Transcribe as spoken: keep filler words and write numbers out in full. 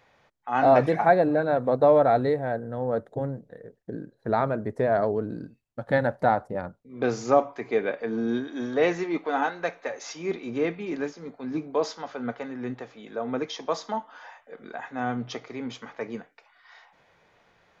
اه، عندك دي حق. الحاجة اللي انا بدور عليها، ان هو تكون في ال- في العمل بتاعي او المكانة بتاعتي يعني. بالظبط كده، ال- لازم يكون عندك تأثير إيجابي، لازم يكون ليك بصمة في المكان اللي انت فيه. لو مالكش بصمة، احنا متشكرين مش محتاجينك.